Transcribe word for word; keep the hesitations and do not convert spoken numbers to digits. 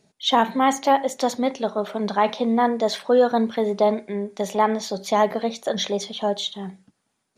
Schafmeister ist das mittlere von drei Kindern des früheren Präsidenten des Landessozialgerichts in Schleswig-Holstein.